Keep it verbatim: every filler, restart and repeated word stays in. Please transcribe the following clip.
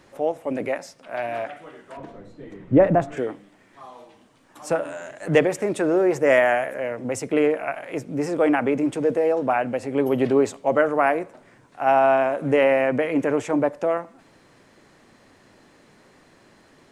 forth from the guest. Uh, that's what your talks are stating. Yeah, that's true. So uh, the best thing to do is the, uh, basically, uh, is, this is going a bit into detail, but basically what you do is override uh, the introduction vector